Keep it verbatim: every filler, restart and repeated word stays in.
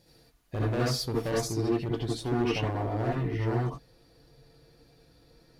Elvers befasste sich mit historischer Malerei, Genre